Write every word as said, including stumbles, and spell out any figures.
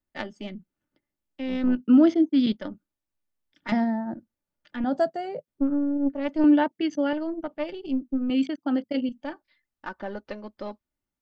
al cien. Ujú. Em, muy sencillito. Ah, anótate, mm, tráete un lápiz o algo, un papel y me dices cuando estés lista. Acá lo tengo todo